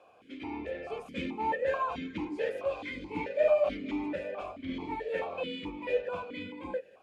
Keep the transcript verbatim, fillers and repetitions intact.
Je suis